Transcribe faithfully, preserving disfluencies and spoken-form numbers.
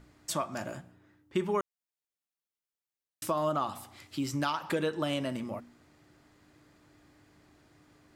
swap meta. People were falling off. He's not good at lane anymore.